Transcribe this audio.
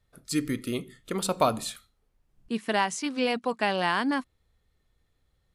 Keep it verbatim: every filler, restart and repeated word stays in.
τζι πι τι και μας απάντησε. Η φράση «βλέπω καλά» ανα...